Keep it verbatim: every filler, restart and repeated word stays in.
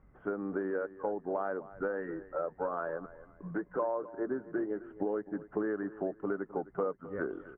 in the uh, cold light of day, uh, Brian, because it is being exploited clearly for political purposes. Yes.